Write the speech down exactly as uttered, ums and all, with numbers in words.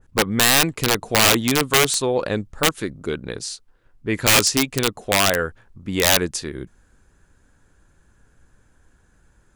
But man can acquire universal and perfect goodness because he can acquire beatitude.